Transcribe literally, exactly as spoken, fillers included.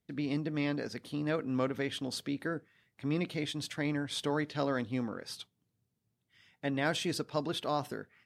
to be in demand as a keynote and motivational speaker, communications trainer, storyteller, and humorist. And now she is a published author